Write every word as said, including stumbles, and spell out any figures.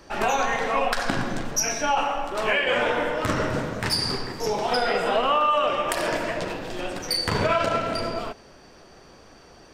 Nice shot. Yeah.